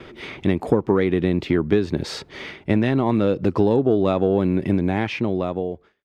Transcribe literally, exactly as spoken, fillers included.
and incorporate it into your business. And then on the, the global level and in the national level,